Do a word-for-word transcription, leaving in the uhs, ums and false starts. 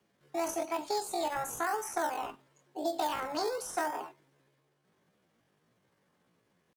La superfície del Sol s'obre, literalment s'obre.